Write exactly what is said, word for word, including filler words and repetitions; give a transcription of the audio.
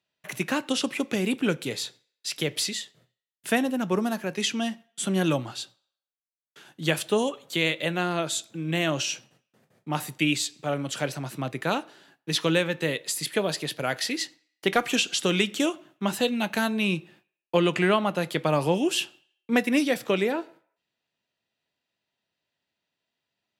πρακτικά τόσο πιο περίπλοκες σκέψεις φαίνεται να μπορούμε να κρατήσουμε στο μυαλό μας. Γι' αυτό και ένας νέος μαθητής, παραδείγματος χάρη στα μαθηματικά, δυσκολεύεται στις πιο βασικές πράξεις και κάποιος στο λύκειο μαθαίνει να κάνει ολοκληρώματα και παραγόγους με την ίδια ευκολία